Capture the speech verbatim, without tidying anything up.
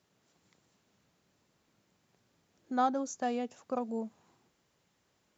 надо устоять в кругу